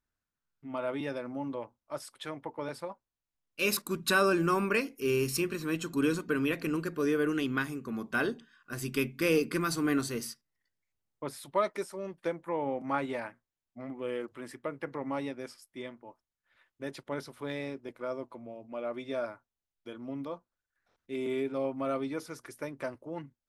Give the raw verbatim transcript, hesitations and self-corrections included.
Maravilla del mundo. ¿Has escuchado un poco de eso? He escuchado el nombre, eh, siempre se me ha hecho curioso, pero mira que nunca he podido ver una imagen como tal, así que ¿qué, qué más o menos es? Pues se supone que es un templo maya, un- el principal templo maya de esos tiempos. De hecho, por eso fue declarado como maravilla del mundo. Y lo maravilloso es que está en Cancún.